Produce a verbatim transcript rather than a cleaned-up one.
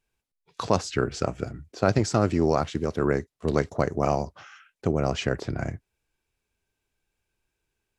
clusters of them. So I think some of you will actually be able to re- relate quite well to what I'll share tonight.